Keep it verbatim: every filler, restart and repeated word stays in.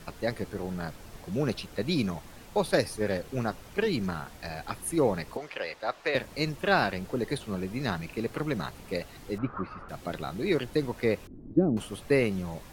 infatti anche per un comune cittadino, possa essere una prima eh, azione concreta per entrare in quelle che sono le dinamiche e le problematiche eh, di cui si sta parlando. Io ritengo che già un sostegno